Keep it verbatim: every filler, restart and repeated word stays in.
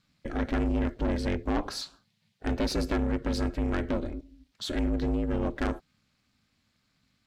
I can here place a box, and this is then representing my building. So in Houdini we look up